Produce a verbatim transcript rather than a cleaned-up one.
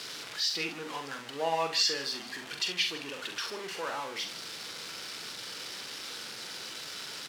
A statement on their blog says that you could potentially get up to twenty-four hours